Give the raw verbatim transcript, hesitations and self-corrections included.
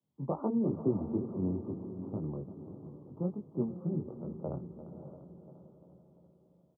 بہٕ اَنہٕ نہٕ بیٚیہِ دُشمنی کھٮ۪ن مٔلۍ کیٛازِ تِم چھِنہٕ پسنٛد کران